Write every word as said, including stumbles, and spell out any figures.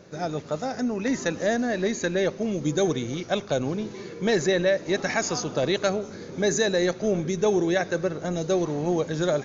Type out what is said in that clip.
على القضاء أنه ليس الآن ليس لا يقوم بدوره القانوني، ما زال يتحسس طريقه، ما زال يقوم بدوره، يعتبر أن دوره هو إجراء